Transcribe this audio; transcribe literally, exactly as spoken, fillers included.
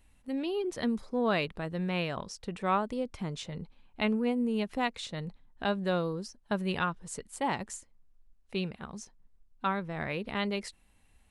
The means employed by the males to draw the attention and win the affection of those of the opposite sex, females, are varied and extreme.